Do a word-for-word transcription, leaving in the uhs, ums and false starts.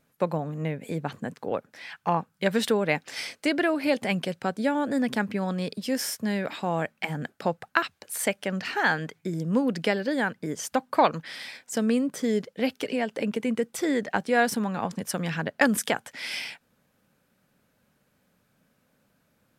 på gång nu i Vattnet går. Ja, jag förstår det. Det beror helt enkelt på att jag, Nina Campioni, just nu har en pop-up second hand i Modgallerian i Stockholm. Så min tid räcker helt enkelt inte tid att göra så många avsnitt som jag hade önskat.